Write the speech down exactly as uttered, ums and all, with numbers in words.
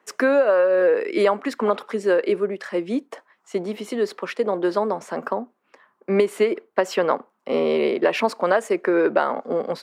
Parce que, euh, et en plus, comme l'entreprise évolue très vite, c'est difficile de se projeter dans deux ans, dans cinq ans, mais c'est passionnant. Et la chance qu'on a, c'est que ben, on,